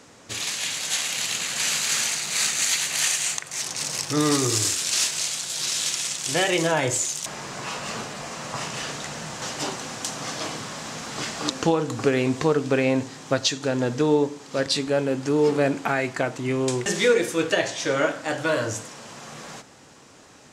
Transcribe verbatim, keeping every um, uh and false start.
Hmm. Very nice. Pork brain, pork brain. What you gonna do? What you gonna do when I cut you? It's beautiful texture, advanced.